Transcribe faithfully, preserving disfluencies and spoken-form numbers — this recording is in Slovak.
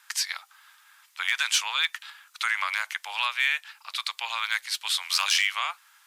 To je jeden človek, ktorý má nejaké pohlavie a toto pohlavie nejakým spôsobom zažíva